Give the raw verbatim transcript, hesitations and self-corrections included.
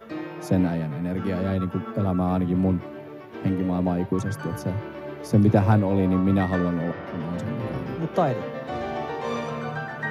sen äijän energia jäi niinku elämään ainakin mun henkimaailmaa ikuisesti, että se, se mitä hän oli, niin minä haluan olla. Mutta taide.